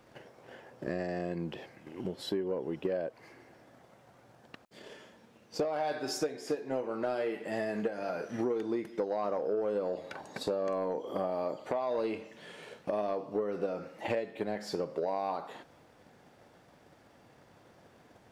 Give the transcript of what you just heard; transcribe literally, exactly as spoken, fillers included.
and we'll see what we get. So I had this thing sitting overnight, and uh, really leaked a lot of oil. So uh, probably uh, where the head connects to the block.